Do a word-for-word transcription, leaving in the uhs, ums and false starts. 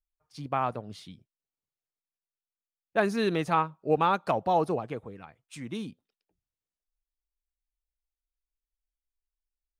鸡巴的东西。但是没差，我妈搞爆之后我还可以回来。举例，